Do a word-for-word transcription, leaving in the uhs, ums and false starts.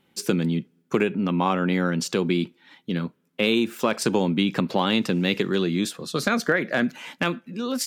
system and you put it in the modern era and still be, you know, A, flexible and B, compliant and make it really useful. So it sounds great. And now let's